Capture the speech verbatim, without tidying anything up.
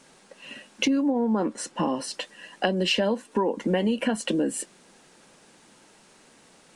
Two more months passed, and the shelf brought many customers.